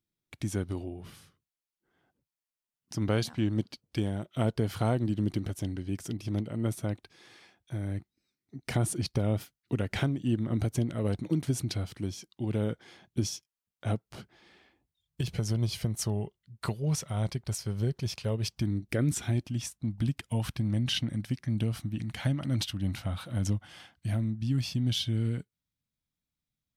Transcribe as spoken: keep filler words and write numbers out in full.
dieser Beruf? Zum Beispiel ja. mit der Art der Fragen, die du mit dem Patienten bewegst und jemand anders sagt, äh, krass, ich darf oder kann eben am Patienten arbeiten und wissenschaftlich oder ich habe, ich persönlich finde es so großartig, dass wir wirklich, glaube ich, den ganzheitlichsten Blick auf den Menschen entwickeln dürfen, wie in keinem anderen Studienfach. Also wir haben biochemische